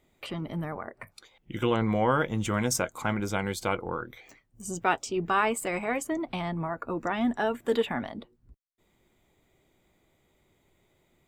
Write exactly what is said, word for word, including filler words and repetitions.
in their work. You can learn more and join us at climate designers dot org. This is brought to you by Sarah Harrison and Mark O'Brien of The Determined.